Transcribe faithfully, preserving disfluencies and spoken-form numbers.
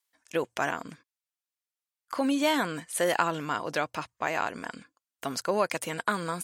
ropar han. Kom igen, säger Alma och drar pappa i armen. De ska åka till en annan